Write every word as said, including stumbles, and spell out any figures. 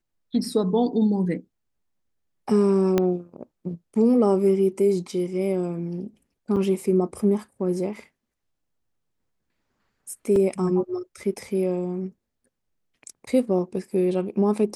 qu'il soit bon ou mauvais? Euh, bon, la vérité, je dirais, euh, quand j'ai fait ma première croisière, c'était un moment très, très, euh, très fort parce que j'avais, moi, en fait,